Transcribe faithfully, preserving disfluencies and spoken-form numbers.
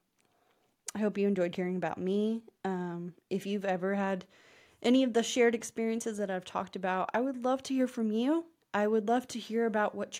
I hope you enjoyed hearing about me. Um, if you've ever had any of the shared experiences that I've talked about, I would love to hear from you. I would love to hear about what